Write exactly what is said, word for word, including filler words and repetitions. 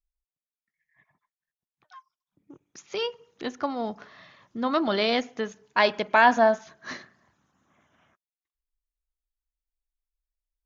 Sí, es como, no me molestes, ahí te pasas.